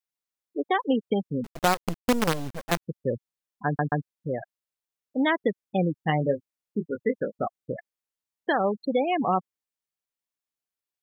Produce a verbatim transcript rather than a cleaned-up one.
Would not be thinking about continuing her emphasis on self-care, and not just any kind of superficial self-care. So today I'm off